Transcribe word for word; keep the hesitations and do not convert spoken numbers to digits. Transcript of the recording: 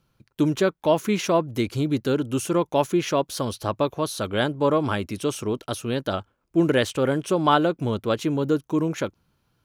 तुमच्या coffee shop देखींभितर दुसरो coffee shop संस्थापक हो सगळ्यांत बरो म्हायतीचो स्रोत आसूं येता, पूण रेस्टॉरंटचो मालक म्हत्वाची मदत करूंक शक